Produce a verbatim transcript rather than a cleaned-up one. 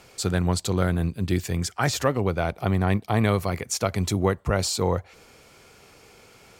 so then wants to learn and, and do things. I struggle with that. I mean, I I know if I get stuck into WordPress or